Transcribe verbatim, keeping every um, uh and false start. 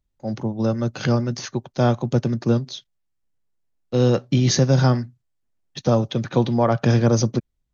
com um problema que realmente ficou que está completamente lento. Uh, e isso é da RAM. Está o tempo que ele demora a carregar as aplicações.